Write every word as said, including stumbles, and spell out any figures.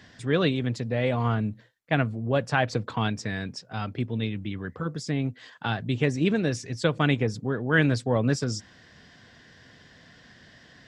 really even today on kind of what types of content um, people need to be repurposing, uh, because even this, it's so funny because we're we're in this world, and this is